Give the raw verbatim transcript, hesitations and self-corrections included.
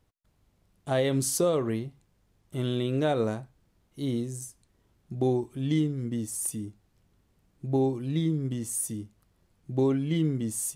I am sorry in Lingala is bolimbisi. Bolimbisi. Bolimbisi.